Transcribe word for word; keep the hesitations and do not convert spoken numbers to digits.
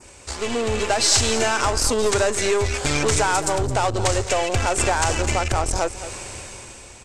Do mundo, da China ao sul do Brasil, usavam o tal do moletom rasgado com a calça rasgada.